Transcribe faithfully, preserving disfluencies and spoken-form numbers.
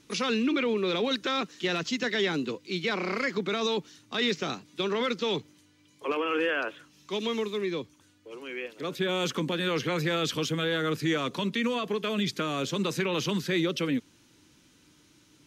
Al número uno de la Vuelta, que a la Chita Callando, y ya recuperado, ahí está, don Roberto. Hola, buenos días. ¿Cómo hemos dormido? Pues muy bien. Gracias, compañeros, gracias, José María García. Continúa Protagonistas, Onda Cero a las once y ocho minutos.